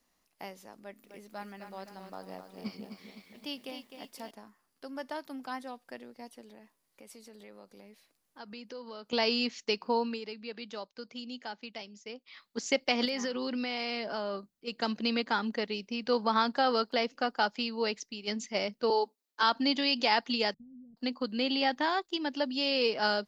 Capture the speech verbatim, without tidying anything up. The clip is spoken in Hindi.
ऐसा। बट इस बार मैंने बहुत लंबा गैप ले लिया। ठीक है, अच्छा था। तुम बताओ, तुम कहाँ जॉब कर रहे हो, क्या चल रहा है, कैसी चल रही है वर्क लाइफ? अभी तो वर्क लाइफ देखो, मेरे भी अभी जॉब तो थी नहीं काफी टाइम से। उससे पहले हाँ। जरूर मैं अ, एक कंपनी में काम कर रही थी, तो वहां का वर्क लाइफ का काफी वो एक्सपीरियंस है। तो आपने जो ये गैप लिया था, ये आपने खुद ने लिया था कि मतलब ये